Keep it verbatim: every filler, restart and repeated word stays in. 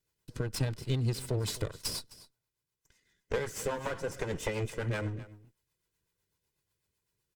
per attempt in his four starts. There's so much that's going to change for him.